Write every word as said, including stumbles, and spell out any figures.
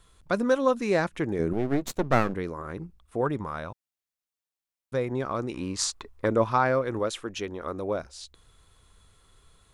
By the middle of the afternoon, we reached the boundary line, forty mile, Pennsylvania on the east, and Ohio and West Virginia on the west.